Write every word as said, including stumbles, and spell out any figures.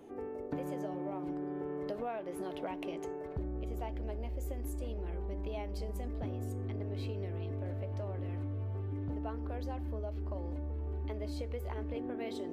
This is all wrong. The world is not racket. It is like a magnificent steamer with the engines in place and the machinery in perfect order. The bunkers are full of coal, and the ship is amply provisioned